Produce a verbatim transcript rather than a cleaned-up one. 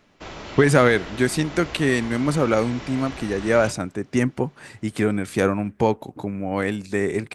Pues a ver, yo siento que no hemos hablado de un team up que ya lleva bastante tiempo y que lo nerfearon un poco, como el de el